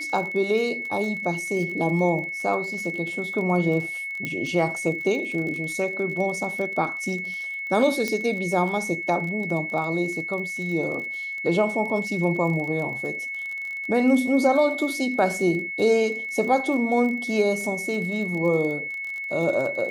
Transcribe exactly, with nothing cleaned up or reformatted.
appelés à y passer la mort. Ça aussi, c'est quelque chose que moi, j'ai, j'ai accepté. Je, je sais que, bon, ça fait partie... Dans nos sociétés, bizarrement, c'est tabou d'en parler. C'est comme si euh, les gens font comme s'ils ne vont pas mourir, en fait. Mais nous, nous allons tous y passer. Et ce n'est pas tout le monde qui est censé vivre... Euh, euh,